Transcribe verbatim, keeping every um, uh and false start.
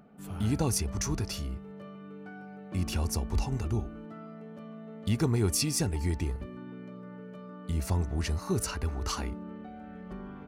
一道解不出的题，一条走不通的路，一个没有期限的约定，一方无人喝彩的舞台。